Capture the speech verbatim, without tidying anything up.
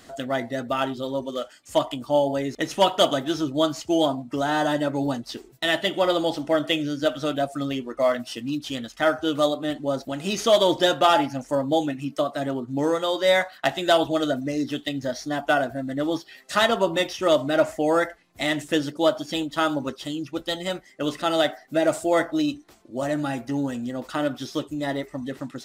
and right, dead bodies all over the fucking hallways. It's fucked up. Like, this is one school I'm glad I never went to. And I think one of the most important things in this episode, definitely regarding Shinichi and his character development, was when he saw those dead bodies and for a moment he thought that it was Murano there. I think that was one of the major things that snapped out of him, and it was kind of a mixture of metaphoric and physical at the same time, of a change within him. It was kind of like, metaphorically, what am I doing? You know, kind of just looking at it from different perspectives.